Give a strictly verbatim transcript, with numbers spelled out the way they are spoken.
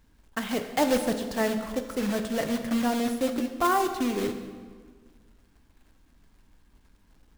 I had ever such a time coaxing her to let me come down and say good-bye to you.